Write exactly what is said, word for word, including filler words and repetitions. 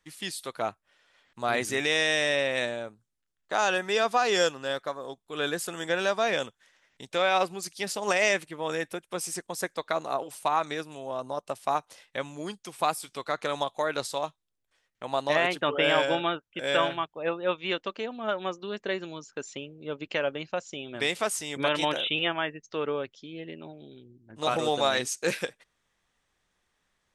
difícil tocar. Mas Uhum. ele é. Cara, é meio havaiano, né? O cava- o ukulele, se eu não me engano, ele é havaiano. Então é, as musiquinhas são leves que vão dentro. Então, tipo assim, você consegue tocar a- o Fá mesmo, a nota Fá. É muito fácil de tocar, porque ela é uma corda só. É uma nota, É, então, tipo, tem é. algumas que são É uma. co- Eu, eu vi, eu toquei uma- umas duas, três músicas assim, e eu vi que era bem facinho mesmo. bem facinho. Pra Meu quem irmão tá... tinha, mas estourou aqui, ele não. Não Parou arrumou também. mais.